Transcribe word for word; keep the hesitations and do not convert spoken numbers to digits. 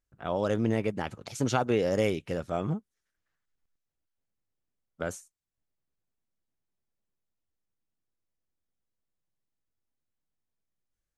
هو قريب مننا جدا على فكره، تحس انه شعب رايق كده، فاهمه؟ بس.